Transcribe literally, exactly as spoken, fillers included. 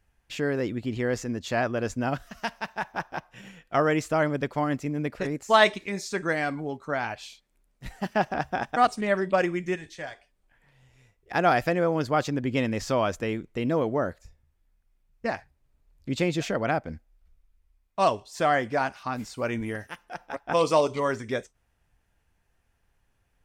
sure that we could hear us in the chat. Let us know. Already starting with the quarantine in the crates. It's like Instagram will crash. Trust me, everybody. We did a check. I know. If anyone was watching the beginning, they saw us. They they know it worked. Yeah. You changed your shirt. What happened? Oh, sorry. Got hot and sweating here. Close all the doors. It gets